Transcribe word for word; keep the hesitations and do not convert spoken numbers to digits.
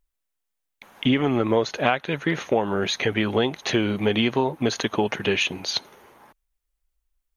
Even the most active reformers can be linked to medieval mystical traditions.